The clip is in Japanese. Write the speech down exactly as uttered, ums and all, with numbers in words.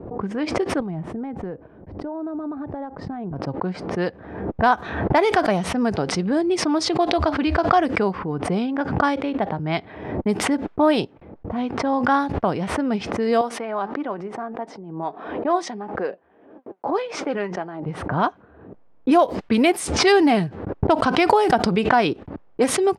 崩しつつも休めず不調のまま働く社員が続出が、誰かが休むと自分にその仕事が降りかかる恐怖を全員が抱えていたため、熱っぽい、体調がと休む必要性をアピるおじさんたちにも容赦なく恋してるんじゃないですか。よ、微熱中年と掛け声が飛び交い、休む